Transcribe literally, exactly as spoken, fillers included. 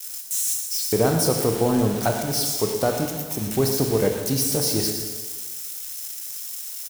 Speranza propone un atlas portátil compuesto por artistas y